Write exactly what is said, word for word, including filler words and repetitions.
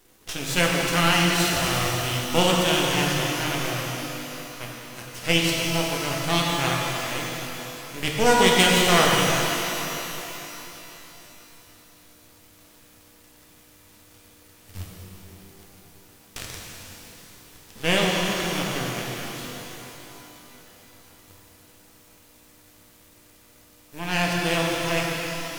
Several times, uh, the bulletin has a kind of a, a, a taste of what we're going to talk about today. And before we get started, Bill, open up your hands. I'm going to ask Bill to take